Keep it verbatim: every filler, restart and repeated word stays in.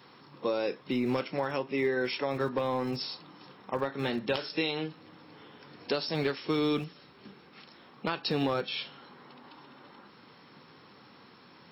but be much more healthier, stronger bones. I recommend dusting, dusting their food, not too much.